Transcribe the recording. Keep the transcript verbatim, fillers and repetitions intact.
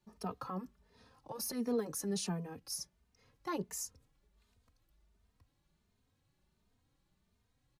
dot com or see the links in the show notes. Thanks.